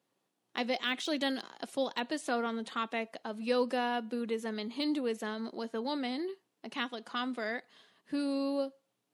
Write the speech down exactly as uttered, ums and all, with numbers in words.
I've actually done a full episode on the topic of yoga, Buddhism, and Hinduism with a woman, a Catholic convert, who